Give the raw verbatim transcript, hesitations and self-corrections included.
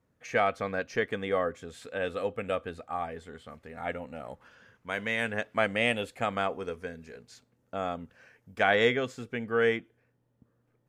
shots on that chick in the arch has, has opened up his eyes or something. I don't know. My man, my man has come out with a vengeance. Um, Gallegos has been great.